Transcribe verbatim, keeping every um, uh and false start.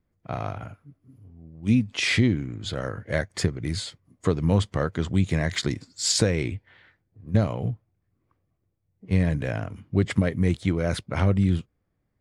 Uh, we choose our activities for the most part because we can actually say no. And um, which might make you ask, how do you